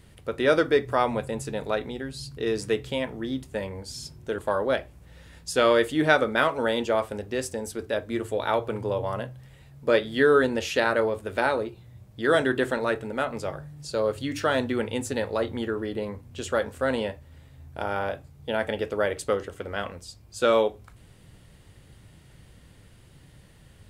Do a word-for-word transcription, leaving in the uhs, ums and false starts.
But the other big problem with incident light meters is they can't read things that are far away. So if you have a mountain range off in the distance with that beautiful alpenglow on it, but you're in the shadow of the valley, you're under different light than the mountains are. So if you try and do an incident light meter reading just right in front of you, uh, you're not going to get the right exposure for the mountains. So